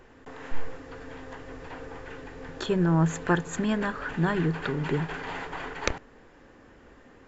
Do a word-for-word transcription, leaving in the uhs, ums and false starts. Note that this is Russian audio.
кино о спортсменах на ютубе